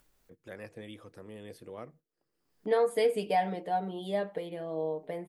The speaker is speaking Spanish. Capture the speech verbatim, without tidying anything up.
¿Planeas tener hijos también en ese lugar? No sé si quedarme toda mi vida, pero pensé